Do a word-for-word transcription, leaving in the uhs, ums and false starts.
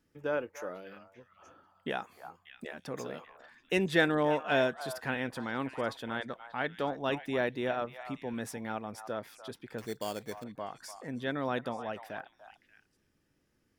Give that a try. Yeah, yeah, totally. So. In general, uh, just to kind of answer my own question, I don't, I don't like the idea of people missing out on stuff just because they bought a different box. In general, I don't like that.